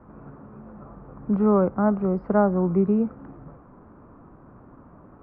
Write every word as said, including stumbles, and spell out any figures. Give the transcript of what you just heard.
джой а джой сразу убери